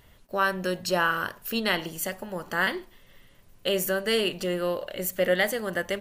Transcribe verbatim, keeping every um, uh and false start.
cuando ya finaliza como tal, es donde yo digo, espero la segunda temporada